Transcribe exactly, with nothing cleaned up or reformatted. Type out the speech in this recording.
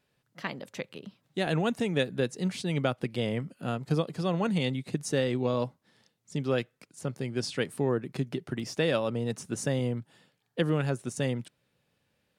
kind of tricky. Yeah, and one thing that, that's interesting about the game, because um, because on one hand, you could say, well, it seems like something this straightforward, it could get pretty stale. I mean, it's the same, everyone has the same